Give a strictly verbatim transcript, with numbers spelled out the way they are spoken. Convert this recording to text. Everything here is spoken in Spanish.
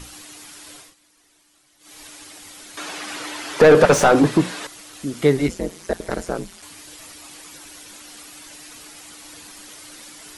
Ser Tarzán. ¿Qué dice? Ser Tarzán.